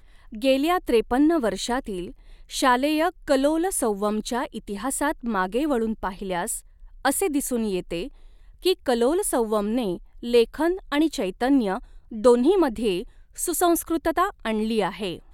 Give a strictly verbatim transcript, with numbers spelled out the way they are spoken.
गेल्या त्रेपन्न वर्षातील शालेय कलोलसंवमच्या इतिहासात मागे वळून पाहिल्यास असे दिसून येते की कलोलसंवमने लेखन आणि चैतन्य दोन्हीमध्ये सुसंस्कृतता आणली आहे.